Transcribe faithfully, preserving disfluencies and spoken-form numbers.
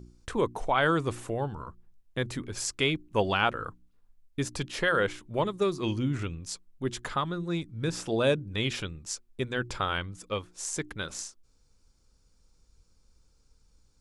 To acquire the former and to escape the latter is to cherish one of those illusions which commonly misled nations in their times of sickness.